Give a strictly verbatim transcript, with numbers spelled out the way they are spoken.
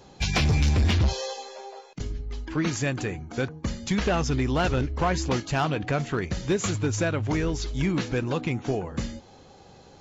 Presenting the two thousand eleven Chrysler Town and Country. This is the set of wheels you've been looking for.